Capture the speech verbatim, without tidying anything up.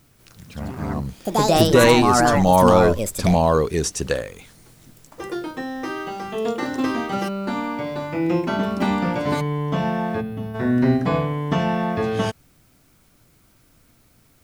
Um, today, today is tomorrow. Tomorrow is today. Tomorrow is today.